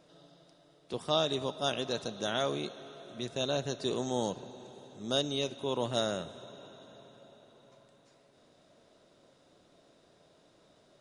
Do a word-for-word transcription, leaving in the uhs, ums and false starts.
تخالف قاعدة الدعاوي بثلاثة أمور. من يذكرها؟